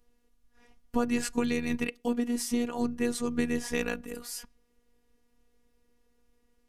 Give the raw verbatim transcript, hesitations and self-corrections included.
Pode escolher entre obedecer ou desobedecer a Deus.